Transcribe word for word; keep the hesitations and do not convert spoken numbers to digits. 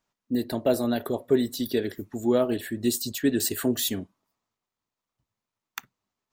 N'étant pas en accord politique avec le pouvoir, il fut destitué de ses fonctions.